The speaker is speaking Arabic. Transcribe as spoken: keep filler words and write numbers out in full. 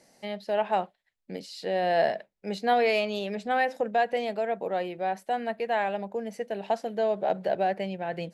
يعني بصراحة مش مش ناوية يعني مش ناوية أدخل بقى تاني أجرب قريب، هاستنى كده على ما أكون نسيت اللي حصل ده وأبقى أبدأ بقى تاني بعدين.